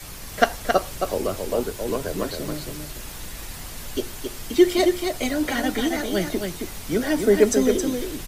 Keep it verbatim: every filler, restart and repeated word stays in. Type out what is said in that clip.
Cut, cut, hold on, hold on, hold on, have mercy, mercy. You can't, you can't, it don't gotta be that way. You have freedom to leave.